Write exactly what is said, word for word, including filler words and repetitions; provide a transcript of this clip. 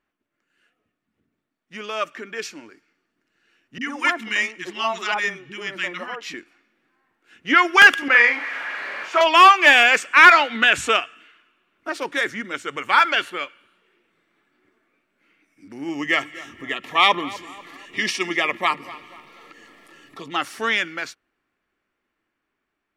You love conditionally. You're with me as long as I didn't do anything to hurt you. You're with me so long as I don't mess up. That's okay if you mess up, but if I mess up, ooh, we got we got problems. Houston, we got a problem. Because my friend messed up.